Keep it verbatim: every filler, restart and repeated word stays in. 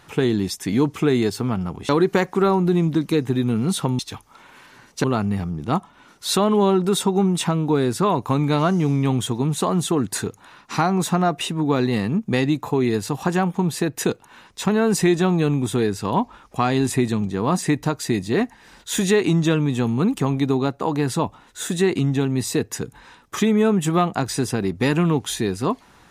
플레이리스트 요 플레이에서 만나보시죠. 우리 백그라운드님들께 드리는 선물이죠. 자, 오늘 안내합니다. 선월드 소금 창고에서 건강한 육룡소금 썬솔트, 항산화 피부관리엔 메디코이에서 화장품 세트, 천연세정연구소에서 과일세정제와 세탁세제, 수제인절미 전문 경기도가 떡에서 수제인절미 세트, 프리미엄 주방 액세서리 베르녹스에서